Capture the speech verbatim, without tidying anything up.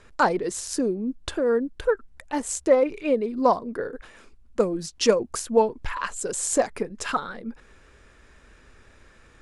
I'd as soon turn Turk as stay any longer. Those jokes won't pass a second time.